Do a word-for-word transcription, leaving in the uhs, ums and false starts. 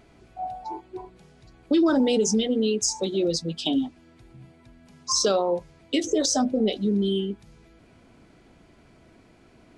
We want to meet as many needs for you as we can. So if there's something that you need,